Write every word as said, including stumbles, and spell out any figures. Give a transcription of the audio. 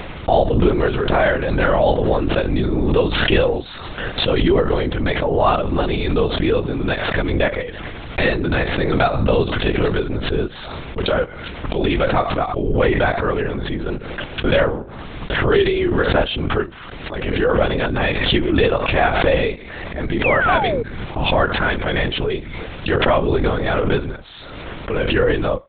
all the boomers retired, and they're all the ones that knew those skills. So you are going to make a lot of money in those fields in the next coming decade. And the nice thing about those particular businesses, which I believe I talked about way back earlier in the season, they're pretty recession-proof. Like if you're running a nice, cute little cafe and people are having a hard time financially, you're probably going out of business. But if you're in a